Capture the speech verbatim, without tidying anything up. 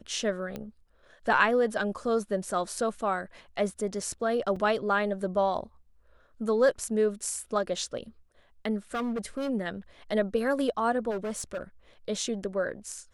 shivering. The eyelids unclosed themselves so far as to display a white line of the ball. The lips moved sluggishly, and from between them, in a barely audible whisper, issued the words,